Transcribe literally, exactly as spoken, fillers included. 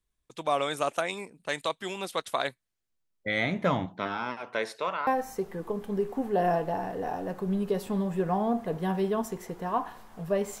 O Tubarões lá tá em, tá em top um na Spotify. É, então, tá, tá estourado. C'est que quand on découvre la, la, la, la communication non violente, la bienveillance, et cetera, on va essayer